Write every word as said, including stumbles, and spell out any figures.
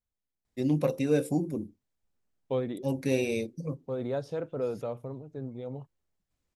viendo un partido de fútbol. Podría, Aunque, bueno, podría ser, pero de todas formas tendríamos